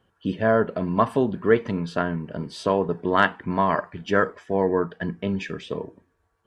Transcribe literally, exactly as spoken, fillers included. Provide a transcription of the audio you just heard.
He heard a muffled grating sound and saw the black mark jerk forward an inch or so.